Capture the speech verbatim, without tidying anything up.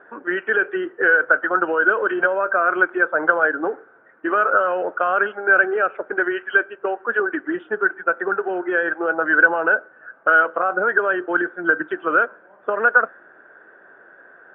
വീട്ടിലെത്തി തട്ടിക്കൊണ്ടുപോയത്. ഒരു ഇനോവ കാറിലെത്തിയ സംഘമായിരുന്നു. ഇവർ കാറിൽ നിന്നിറങ്ങി അഷ്റഫിന്റെ വീട്ടിലെത്തി തോക്ക് ചൂണ്ടി ഭീഷണിപ്പെടുത്തി തട്ടിക്കൊണ്ടു പോവുകയായിരുന്നു എന്ന വിവരമാണ് പ്രാഥമികമായി പോലീസിന് ലഭിച്ചിട്ടുള്ളത്. സ്വർണ്ണക്കടത്ത്